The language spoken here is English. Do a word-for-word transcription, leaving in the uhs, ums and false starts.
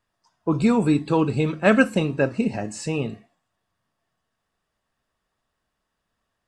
Ogilvy told him everything that he had seen.